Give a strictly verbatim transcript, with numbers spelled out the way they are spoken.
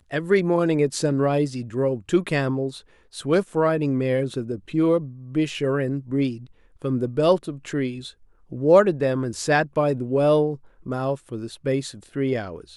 Every morning at sunrise he drove two camels, swift riding mares of the pure Bisharin breed, from the belt of trees, watered them, and sat by the well mouth for the space of three hours.